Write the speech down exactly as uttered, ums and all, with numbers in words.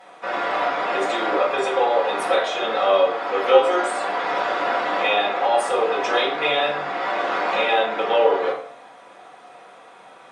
is do a physical inspection of the filters and also the drain pan and the blower wheel.